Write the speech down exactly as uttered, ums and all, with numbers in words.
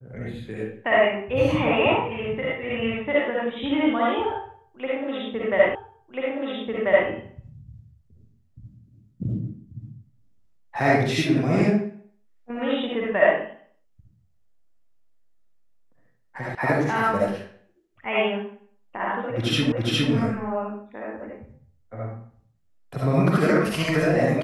ماشي. طيب ايه الحاجات اللي بت- اللي بتقدر تشيل المية ولكن مش بتتبل ولكن مش بتتبل؟ حاجة بتشيل المية. ومش بتتبل. حاجة حاجة مش اه. بتتبل. ايوه. تعصبك بتشيل الكود بتشيل المية. هو. اه. طب ما ممكن تجرب تاني كده يعني.